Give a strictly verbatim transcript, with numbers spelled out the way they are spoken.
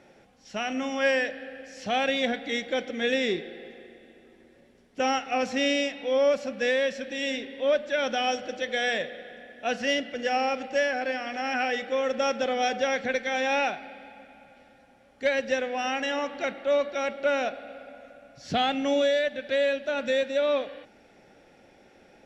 सानू ये सारी हकीकत मिली तां असीं उस देश की उच्च अदालत च गए। असीं पंजाब ते हरियाणा हाई कोर्ट का दरवाजा खड़काया कि जरवाणियों घट्टो घट सानू ये डिटेल तां दे दिओ